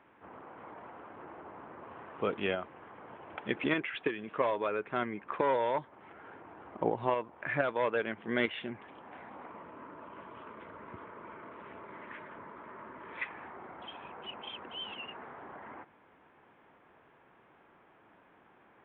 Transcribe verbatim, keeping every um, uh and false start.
But yeah, if you're interested and you call, by the time you call, I will have, have all that information.